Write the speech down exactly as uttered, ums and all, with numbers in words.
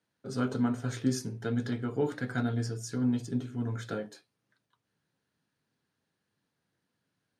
sollte man verschließen, damit der Geruch der Kanalisation nicht in die Wohnung steigt.